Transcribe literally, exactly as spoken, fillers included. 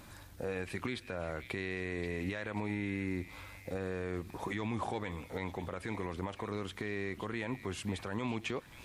eh, ciclista que ya era muy... Eh, yo muy joven en comparación con los demás corredores que corrían, pues me extrañó mucho